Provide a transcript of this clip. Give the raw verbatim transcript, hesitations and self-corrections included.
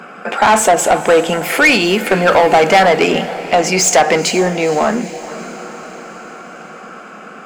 The process of breaking free from your old identity as you step into your new one.